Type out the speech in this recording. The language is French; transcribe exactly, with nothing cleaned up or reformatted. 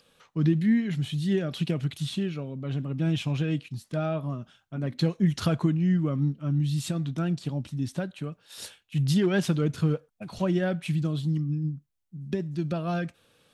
Au début, je me suis dit un truc un peu cliché, genre bah, j'aimerais bien échanger avec une star, un, un acteur ultra connu ou un, un musicien de dingue qui remplit des stades, tu vois. Tu te dis, ouais, ça doit être euh, incroyable, tu vis dans une, une bête de baraque,